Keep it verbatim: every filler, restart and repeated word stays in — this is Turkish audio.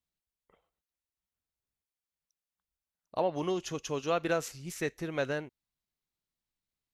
Ama bunu ço- çocuğa biraz hissettirmeden